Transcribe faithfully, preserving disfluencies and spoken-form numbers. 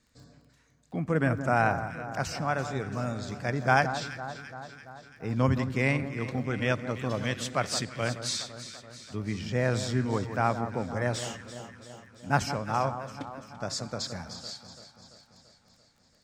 Cumprimentar as senhoras e irmãs de caridade, em nome de quem eu cumprimento naturalmente os participantes do vigésimo oitavo Congresso Nacional das Santas Casas.